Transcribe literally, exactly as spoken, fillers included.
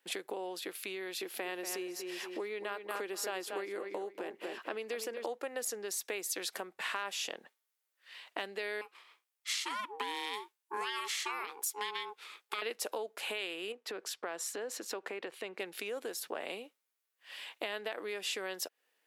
your goals, your fears, your fantasies, fantasies where you're not, you're not criticized, criticized, where you're, where you're open. open. I mean, there's I mean, an there's... openness in this space. There's compassion. And there should be reassurance, meaning that it's okay to express this. It's okay to think and feel this way. And that reassurance